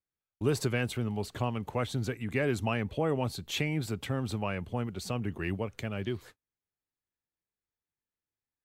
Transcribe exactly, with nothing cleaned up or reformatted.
List of answering the most common questions that you get is, my employer wants to change the terms of my employment to some degree. What can I do?